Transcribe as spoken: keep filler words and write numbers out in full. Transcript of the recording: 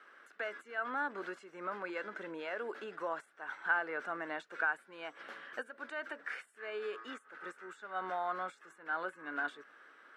Specijalna, budući da imamo jednu premijeru i gosta, ali o tome nešto kasnije. Za početak sve je isto, preslušavamo ono što se nalazi na našoj